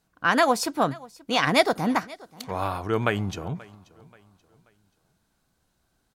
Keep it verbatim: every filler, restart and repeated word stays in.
안 하고 싶음 니 안 해도 된다. 와, 우리 엄마 인정.